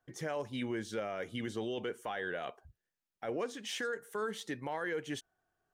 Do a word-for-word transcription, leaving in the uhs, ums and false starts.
could tell he was uh, he was a little bit fired up. I wasn't sure at first. Did Mario just